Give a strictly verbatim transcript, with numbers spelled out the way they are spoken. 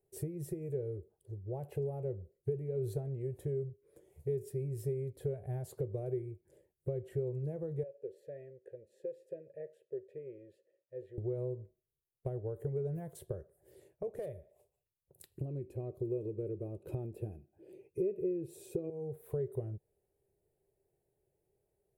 It's easy to watch a lot of videos on YouTube. It's easy to ask a buddy, but you'll never get the same consistent expertise as you will by working with an expert. Okay, let me talk a little bit about content. It is so frequent